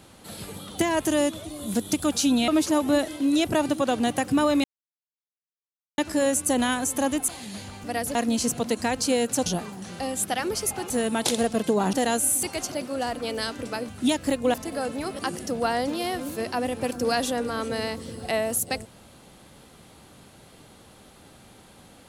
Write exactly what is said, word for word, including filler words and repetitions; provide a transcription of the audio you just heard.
Teatr w Tykocinie, pomyślałby, nieprawdopodobne, tak małe miasto, jak scena z tradycji. Regularnie się spotykacie, co że? Staramy się spotykać. Macie w repertuarze teraz? Spotykać regularnie na próbach. Jak regularnie? W tygodniu. Aktualnie w repertuarze mamy e, spektakl.